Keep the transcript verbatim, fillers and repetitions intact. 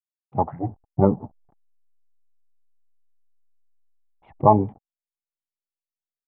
Okay. Ja. Spannend.